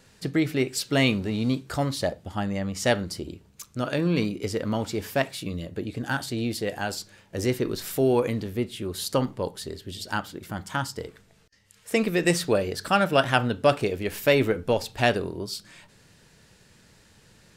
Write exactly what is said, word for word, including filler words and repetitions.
To briefly explain the unique concept behind the M E seventy, not only is it a multi-effects unit, but you can actually use it as, as if it was four individual stomp boxes, which is absolutely fantastic. Think of it this way, it's kind of like having a bucket of your favourite Boss pedals,